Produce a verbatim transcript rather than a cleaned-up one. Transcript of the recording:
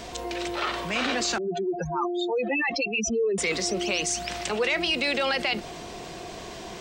Maybe that's something to do with the house. Well, we better not take these new ones in, just in case. And whatever you do, don't let that